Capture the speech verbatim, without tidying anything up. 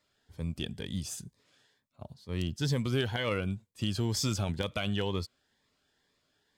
分点的意思。好，所以之前不是还有人提出市场比较担忧的，